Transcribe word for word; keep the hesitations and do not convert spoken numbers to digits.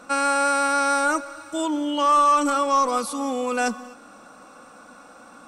الله ورسوله